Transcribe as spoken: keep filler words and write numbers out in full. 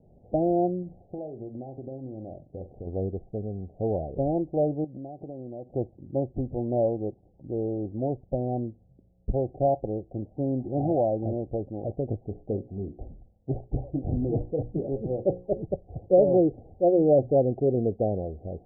Spam-flavored macadamia nuts. That's the latest thing in Hawaii. Spam-flavored macadamia nuts, because most people know that there's more spam per capita consumed in Hawaii than any place in the world. I think it's the state meat. The state meat. every, every restaurant, including McDonald's, has